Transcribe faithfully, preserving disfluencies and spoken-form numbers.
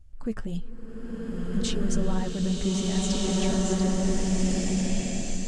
quickly, and she was alive with enthusiastic interest.